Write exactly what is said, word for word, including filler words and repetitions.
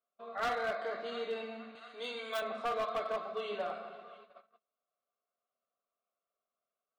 على كثير ممن خلق تفضيلا.